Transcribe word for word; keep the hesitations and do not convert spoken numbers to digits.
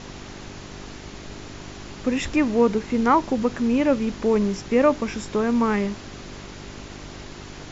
Прыжки в воду. Финал Кубок мира в Японии с первого по шестое мая.